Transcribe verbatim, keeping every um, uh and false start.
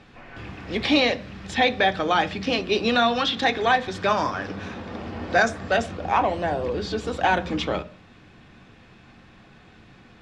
You can't take back a life. You can't get, you know, once you take a life, it's gone. That's, that's, I don't know. It's just, it's out of control.